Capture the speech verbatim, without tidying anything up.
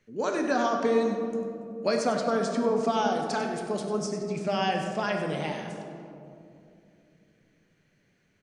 Wanted to hop in. White Sox minus two oh five. Tigers plus one sixty-five. Five and a half.